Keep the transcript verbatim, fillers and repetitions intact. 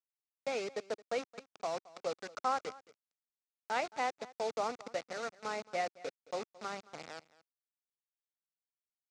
say that the place was called Clover Cottage. I had to hold on to the hair of my head with both my hands.